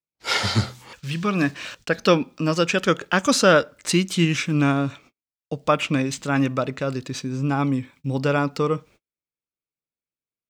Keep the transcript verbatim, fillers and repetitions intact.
Výborne. Takto na začiatok, ako sa cítiš na opačnej strane barikády? Ty si známy moderátor.